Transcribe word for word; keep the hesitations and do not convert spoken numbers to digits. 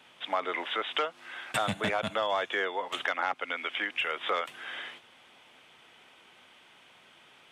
It's my little sister, and we had no idea what was going to happen in the future. So